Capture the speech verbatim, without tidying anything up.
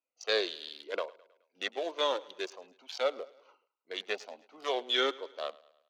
C'est, alors, les bons vins, ils descendent tout seuls, mais ils descendent toujours mieux quand tu as